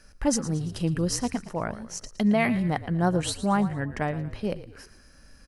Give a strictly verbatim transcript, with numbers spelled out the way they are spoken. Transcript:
Presently he came to a second forest, and there he met another swineherd driving pigs.